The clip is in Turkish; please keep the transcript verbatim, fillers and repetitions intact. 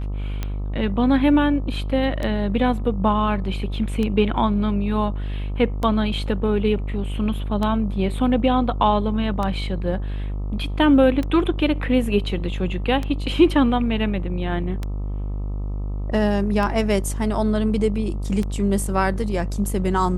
E, bana hemen işte e, biraz böyle bağırdı, işte kimse beni anlamıyor, hep bana işte böyle yapıyorsunuz falan diye. Sonra bir anda ağlamaya başladı. Cidden böyle durduk yere kriz geçirdi çocuk ya. Hiç hiç anlam veremedim yani. Eee, ya evet, hani onların bir de bir kilit cümlesi vardır ya, kimse beni